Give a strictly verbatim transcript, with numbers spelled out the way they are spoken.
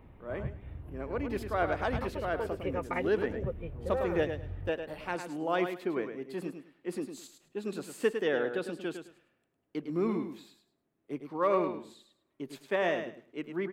right? You know, what do you describe it? How do you describe something that's living? Something that, that has life to it. It doesn't, isn't, doesn't just sit there. It doesn't just, it moves. It grows. It's fed. It reproduces.